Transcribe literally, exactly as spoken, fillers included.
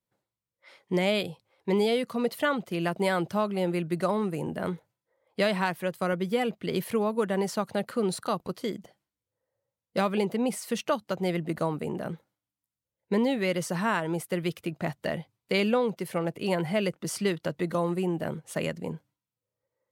Nej, men ni har ju kommit fram till att ni antagligen vill bygga om vinden. Jag är här för att vara behjälplig i frågor där ni saknar kunskap och tid. Jag har väl inte missförstått att ni vill bygga om vinden. Men nu är det så här, mister Viktig Petter. Det är långt ifrån ett enhälligt beslut att bygga om vinden, sa Edvin.